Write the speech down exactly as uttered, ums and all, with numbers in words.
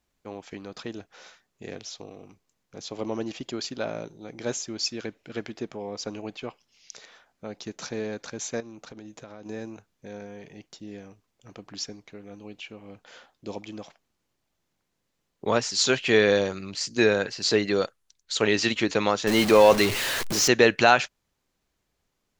on fait une autre île. Et elles sont, elles sont vraiment magnifiques. Et aussi, la, la Grèce, c'est aussi ré- réputé pour sa nourriture, euh, qui est très, très saine, très méditerranéenne, euh, et qui est euh, un peu plus saine que la nourriture euh, d'Europe du Nord. Ouais, c'est sûr que euh, aussi de, c'est ça, il doit, sur les îles que tu as mentionnées, il doit y avoir des, de assez belles plages